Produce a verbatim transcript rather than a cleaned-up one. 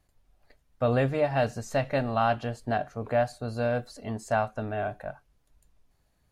Bolivia has the second largest natural gas reserves in South America.